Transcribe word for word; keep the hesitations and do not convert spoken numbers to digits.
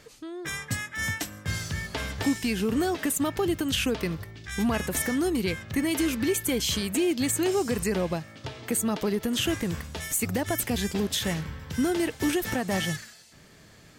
Купи журнал «Космополитен Шоппинг». В мартовском номере ты найдешь блестящие идеи для своего гардероба. «Космополитен Шоппинг» всегда подскажет лучшее. Номер уже в продаже.